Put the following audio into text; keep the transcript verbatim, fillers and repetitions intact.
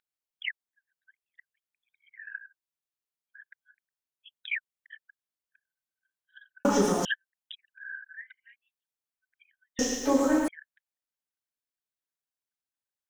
Что хотят.